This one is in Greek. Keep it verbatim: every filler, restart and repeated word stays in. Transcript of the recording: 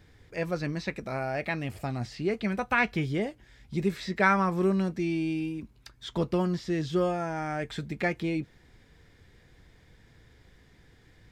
έβαζε μέσα και τα έκανε ευθανασία και μετά τα άκαιγε, γιατί φυσικά άμα βρούνε ότι σκοτώνει ζώα εξωτικά και